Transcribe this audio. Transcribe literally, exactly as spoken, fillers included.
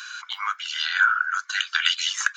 immobilière, l'hôtel de l'église.